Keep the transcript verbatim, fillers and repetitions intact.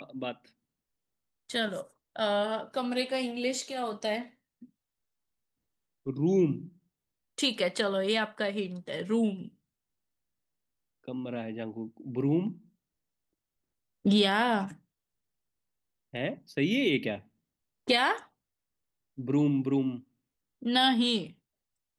बात। चलो। अ, कमरे का इंग्लिश क्या होता है? रूम। ठीक है, चलो ये आपका हिंट है, रूम। कमरा है जहाँ को ब्रूम या है। सही है ये क्या? क्या? Broom broom. नहीं।